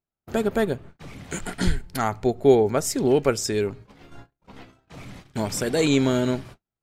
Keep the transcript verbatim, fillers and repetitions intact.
Pega, pega. Ah, Poco, vacilou, parceiro. Ó, sai daí, mano.